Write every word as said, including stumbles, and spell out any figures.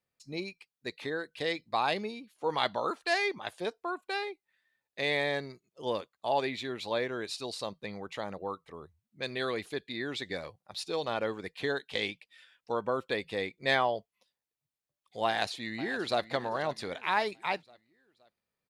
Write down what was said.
sneak the carrot cake by me for my birthday, my fifth birthday. And look, all these years later, it's still something we're trying to work through. Been nearly fifty years ago. I'm still not over the carrot cake for a birthday cake. Now, last few years, I've come around to it. I, I,